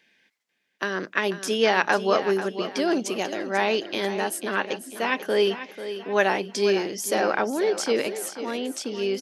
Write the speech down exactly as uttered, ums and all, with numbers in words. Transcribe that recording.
um, idea of what we would be doing together, right? And that's not exactly what I do. So I wanted to explain to you